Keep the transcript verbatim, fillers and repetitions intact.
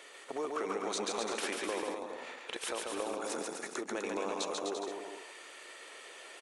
The workroom wasn't a hundred feet long, but it felt longer than a good many miles I walked.